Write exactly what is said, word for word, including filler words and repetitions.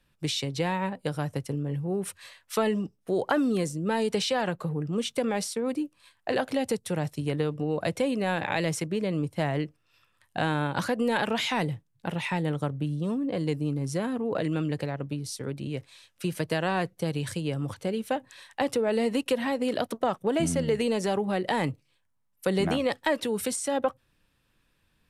بالشجاعة، إغاثة الملهوف. وأميز ما يتشاركه المجتمع السعودي الأكلات التراثية. لو أتينا على سبيل المثال أخذنا الرحالة الرحالة الغربيون الذين زاروا المملكة العربية السعودية في فترات تاريخية مختلفة أتوا على ذكر هذه الأطباق، وليس م. الذين زاروها الآن. فالذين نعم. أتوا في السابق